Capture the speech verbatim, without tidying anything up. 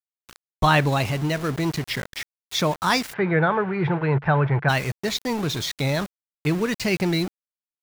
Bible. I had never been to church. So I figured, I'm a reasonably intelligent guy. If this thing was a scam, it would have taken me